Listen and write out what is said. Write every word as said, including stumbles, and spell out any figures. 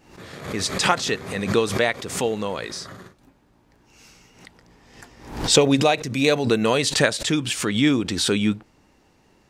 is touch it and it goes back to full noise. So we'd like to be able to noise test tubes for you to, so you